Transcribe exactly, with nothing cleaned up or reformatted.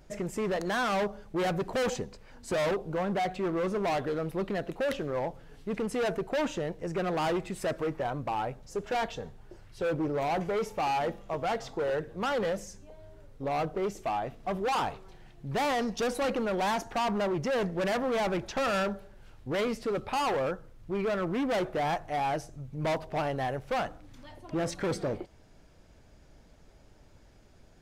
You can see that now we have the quotient. So going back to your rows of logarithms, looking at the quotient rule, you can see that the quotient is going to allow you to separate them by subtraction. So it would be log base five of x squared minus log base five of y. Then, just like in the last problem that we did, whenever we have a term raised to the power, we're going to rewrite that as multiplying that in front. Yes, Crystal?